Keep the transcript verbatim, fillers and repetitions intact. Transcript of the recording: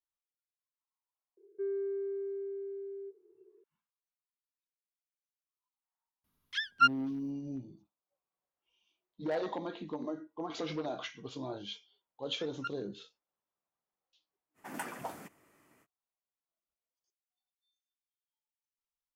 Hum. E aí, como é que, como é, como é que são os bonecos para personagens? Qual a diferença entre eles?